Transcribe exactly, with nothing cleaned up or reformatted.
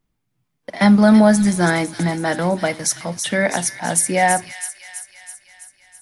The emblem was designed in metal by the sculptor Aspasia Pavlidis.